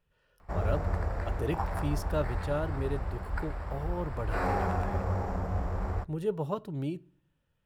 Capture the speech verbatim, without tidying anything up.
और अब अतिरिक्त फ़ीस का विचार मेरे दुःख को और बढ़ा दे रहा है। मुझे बहुत उम्मीद